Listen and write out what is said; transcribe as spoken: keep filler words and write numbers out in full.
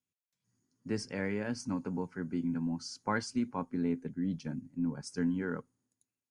This area is notable for being the most sparsely populated region in Western Europe.